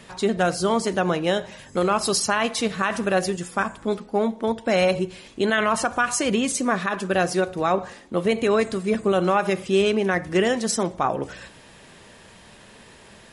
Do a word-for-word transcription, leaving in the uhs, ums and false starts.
A partir das onze da manhã, no nosso site rádio brasil de fato ponto com ponto b r e na nossa parceiríssima Rádio Brasil Atual, noventa e oito vírgula nove F M, na Grande São Paulo.